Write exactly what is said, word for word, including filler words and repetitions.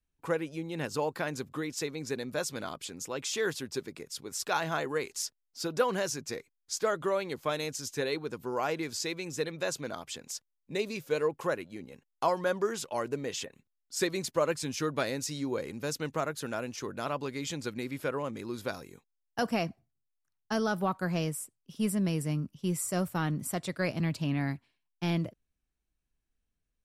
Credit Union has all kinds of great savings and investment options like share certificates with sky-high rates. So don't hesitate. Start growing your finances today with a variety of savings and investment options. Navy Federal Credit Union. Our members are the mission. Savings products insured by N C U A. Investment products are not insured, not obligations of Navy Federal and may lose value. Okay. I love Walker Hayes. He's amazing. He's so fun, such a great entertainer. And